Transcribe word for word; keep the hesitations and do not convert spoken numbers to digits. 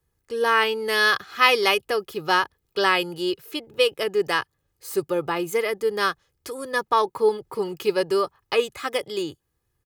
ꯀ꯭ꯂꯥꯏꯟꯠꯅ highlight ꯇꯧꯈꯤꯕ ꯀ꯭ꯂꯥꯏꯟꯠꯒꯤ feedback ꯑꯗꯨꯗ supervisor ꯑꯗꯨꯅ ꯊꯨꯅ ꯄꯥꯎꯈꯨꯝ ꯈꯨꯝꯈꯤꯕꯗꯨ ꯑꯩ ꯊꯥꯒꯠꯂꯤ꯫